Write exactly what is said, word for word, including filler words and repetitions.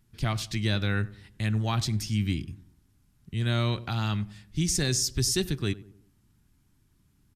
couch together and watching T V. You know, um, he says specifically,